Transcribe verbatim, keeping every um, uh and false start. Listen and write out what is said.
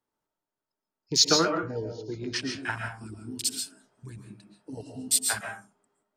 Historic walls were usually powered by water, wind, or horsepower.